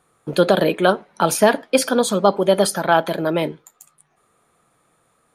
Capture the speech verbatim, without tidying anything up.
En tota regla, el cert és que no se'l va poder desterrar eternament.